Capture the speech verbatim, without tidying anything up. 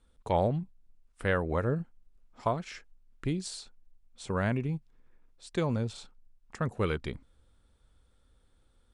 calm, fair weather, hush, peace, serenity, stillness, tranquility.